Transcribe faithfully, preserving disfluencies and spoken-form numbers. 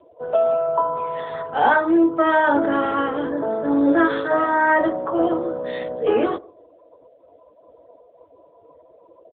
Ang pag-asang nahanap ko sa'yo.